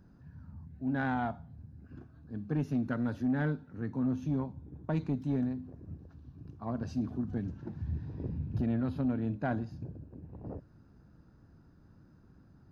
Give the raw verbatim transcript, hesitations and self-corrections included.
Una empresa internacional reconoció, país que tiene, ahora sí disculpen quienes no son orientales,